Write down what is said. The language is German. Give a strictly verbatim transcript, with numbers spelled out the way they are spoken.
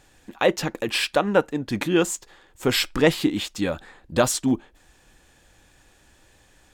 den Alltag als Standard integrierst, verspreche ich dir, dass du